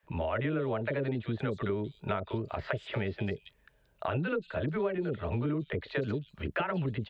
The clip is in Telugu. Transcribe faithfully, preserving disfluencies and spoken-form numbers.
మాడ్యులర్ వంటగదిని చూసినప్పుడు నాకు అసహ్యం వేసింది. అందులో కలిపి వాడిన రంగులు, టెక్స్చర్లు వికారం పుట్టించాయి.